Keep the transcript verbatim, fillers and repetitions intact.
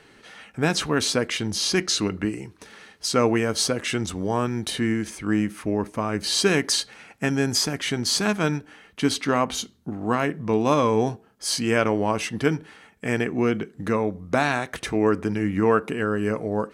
And that's where section six would be. So we have sections one, two, three, four, five, six, and then section seven just drops right below Seattle, Washington, and it would go back toward the New York area or